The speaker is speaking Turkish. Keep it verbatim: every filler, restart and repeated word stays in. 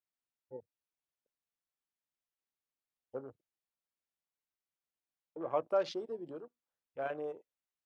Evet. Tabii. Tabii, hatta şeyi de biliyorum, yani